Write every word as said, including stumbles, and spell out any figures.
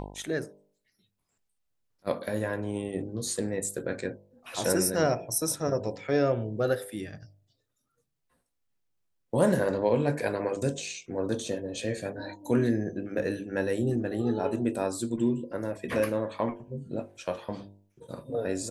مش لازم. أو يعني نص الناس تبقى كده عشان حاسسها ال... حاسسها تضحية مبالغ فيها يعني. وانا انا بقول لك انا ما رضيتش ما رضيتش يعني أنا شايف انا كل الم- الملايين الملايين اللي قاعدين بيتعذبوا دول انا في ده ان انا ارحمهم، لا مش هرحمهم. لا، انا عايز